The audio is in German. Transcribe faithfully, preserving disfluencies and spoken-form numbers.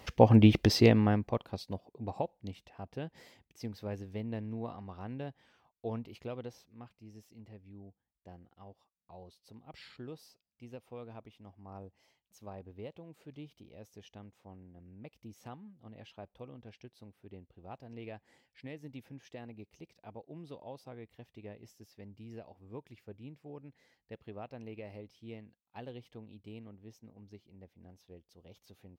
gesprochen, die ich bisher in meinem Podcast noch überhaupt nicht hatte, beziehungsweise wenn dann nur am Rande. Und ich glaube, das macht dieses Interview dann auch aus. Zum Abschluss dieser Folge habe ich nochmal zwei Bewertungen für dich. Die erste stammt von Mekdi Sam und er schreibt: tolle Unterstützung für den Privatanleger. Schnell sind die fünf Sterne geklickt, aber umso aussagekräftiger ist es, wenn diese auch wirklich verdient wurden. Der Privatanleger erhält hier in alle Richtungen Ideen und Wissen, um sich in der Finanzwelt zurechtzufinden.